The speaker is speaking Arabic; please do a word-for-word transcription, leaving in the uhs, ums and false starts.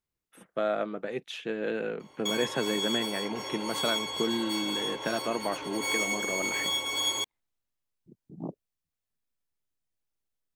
فما بقيتش بامارسها زي زمان، يعني ممكن مثلا كل تلات أربع شهور كده مرة ولا حاجة.